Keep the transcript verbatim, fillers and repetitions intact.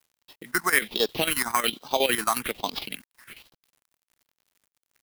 A good way of yeah, telling you how, how well your lungs are functioning.